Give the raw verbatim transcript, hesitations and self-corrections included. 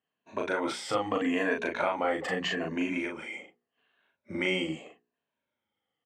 But there was somebody in it that caught my attention immediately. Me.